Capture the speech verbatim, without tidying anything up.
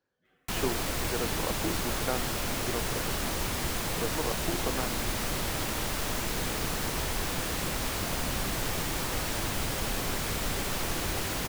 Rozmowa pół z łuskami i rozmowa. Rozmowa pół tonami.